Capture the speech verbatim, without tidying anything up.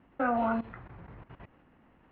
So on.